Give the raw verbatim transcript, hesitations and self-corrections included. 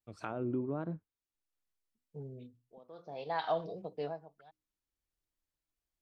nó khá là lưu loát á. Ừ. Ủa, tôi thấy là ông cũng có kế hoạch học tiếng Anh.